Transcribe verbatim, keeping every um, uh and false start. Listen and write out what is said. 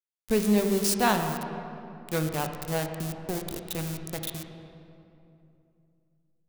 Prisoner will stand. Joined out the person, Court at General Session.